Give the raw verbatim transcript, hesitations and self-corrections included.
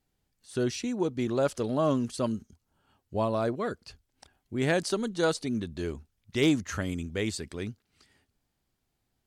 so she would be left alone some while I worked. We had some adjusting to do, Dave training basically.